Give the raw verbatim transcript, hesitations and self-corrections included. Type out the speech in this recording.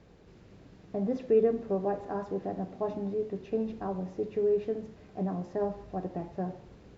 and this freedom provides us with an opportunity to change our situations and ourselves for the better